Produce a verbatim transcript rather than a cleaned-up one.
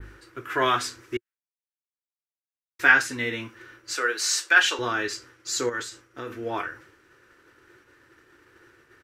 across the fascinating sort of specialized source of water.